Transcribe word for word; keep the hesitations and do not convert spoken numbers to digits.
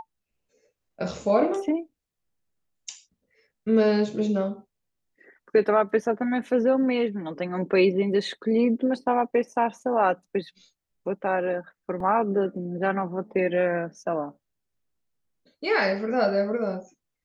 a reforma, Sim. mas, mas não. Porque eu estava a pensar também fazer o mesmo. Não tenho um país ainda escolhido, mas estava a pensar, sei lá, depois vou estar eh, reformada, já não vou ter, eh, sei lá. Yeah, é verdade, é verdade.